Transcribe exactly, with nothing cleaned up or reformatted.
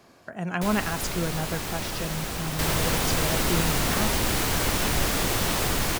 And I want to ask you another question um, related to being